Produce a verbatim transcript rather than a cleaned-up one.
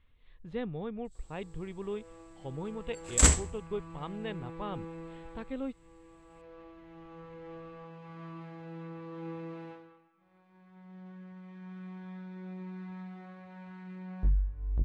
যে মই মোৰ ফ্লাইট ধৰিবলৈ সময়মতে এয়াৰপৰ্টত গৈ পাম নে নাপাম তাকে লৈ